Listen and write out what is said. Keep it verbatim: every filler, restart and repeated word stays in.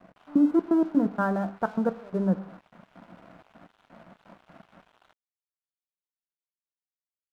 ഇന്ത്യയിൽ നിന്നാണ് തങ്കം വരുന്നത്.